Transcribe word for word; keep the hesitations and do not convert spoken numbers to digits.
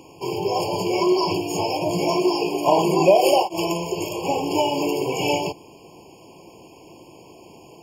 Umbrella.